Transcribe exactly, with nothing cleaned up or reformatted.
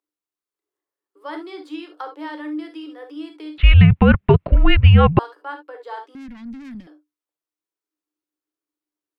वन्य जीव अभयारण्य दी नदियें ते झीलें पर पक्खुएं दियां बक्ख-बक्ख प्रजातियां रौंह्दियां न।